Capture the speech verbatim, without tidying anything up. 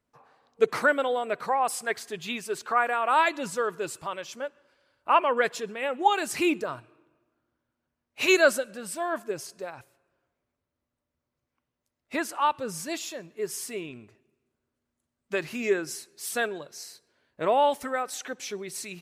The criminal on the cross next to Jesus cried out, I deserve this punishment. I'm a wretched man. What has he done? He doesn't deserve this death. His opposition is seeing that he is sinless. And all throughout Scripture we see